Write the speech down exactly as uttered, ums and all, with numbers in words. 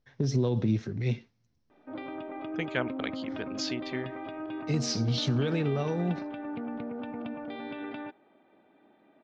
It's low B for me. I think I'm gonna keep it in C tier. It's just really low.